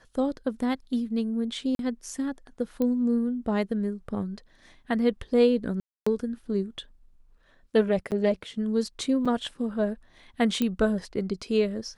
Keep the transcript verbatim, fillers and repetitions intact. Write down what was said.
thought of that evening when she had sat at the full moon by the mill-pond, and had played on the golden flute. The recollection was too much for her, and she burst into tears.